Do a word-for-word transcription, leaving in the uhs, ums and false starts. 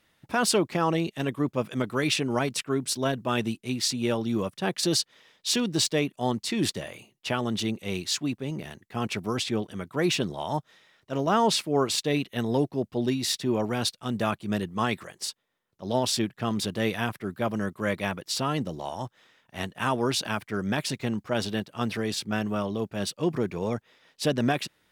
Paso County and a group of immigration rights groups led by the A C L U of Texas sued the state on Tuesday, challenging a sweeping and controversial immigration law that allows for state and local police to arrest undocumented migrants. The lawsuit comes a day after Governor Greg Abbott signed the law and hours after Mexican President Andrés Manuel López Obrador said the Mexican